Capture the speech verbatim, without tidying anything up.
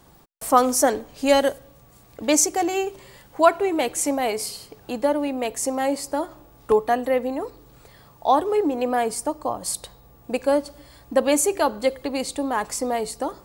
function here, basically what we maximize, either we maximize the total revenue or we minimize the cost, because the basic objective is to maximize the